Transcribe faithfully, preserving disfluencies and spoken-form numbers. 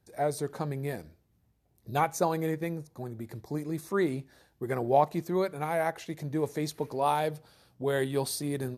as they're coming in. Not selling anything. It's going to be completely free. We're going to walk you through it, and I actually can do a Facebook Live where you'll see it in